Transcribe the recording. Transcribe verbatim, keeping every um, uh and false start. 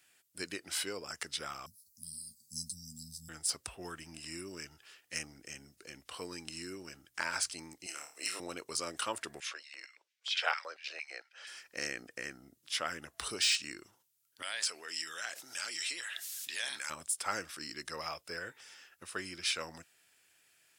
that didn't feel like a job. And supporting you and, and, and, and pulling you and asking, you know, even when it was uncomfortable for you, challenging and, and, and trying to push you right to where you're at. And now you're here. Yeah. And now it's time for you to go out there and for you to show them